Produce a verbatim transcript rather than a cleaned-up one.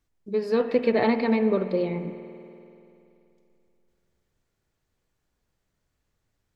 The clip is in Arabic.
بالظبط كده، انا كمان برضه يعني.